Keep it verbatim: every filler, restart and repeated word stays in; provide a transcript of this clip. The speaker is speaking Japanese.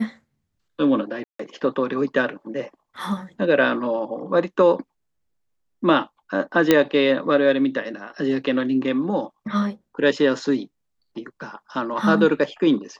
そういうものは大体一通り置いてあるんで、はい。だからあの割と、まあ、アジア系、我々みたいなアジア系の人間もはい。暮らしやすいっていうか、あのハーはい。ドルが低いんです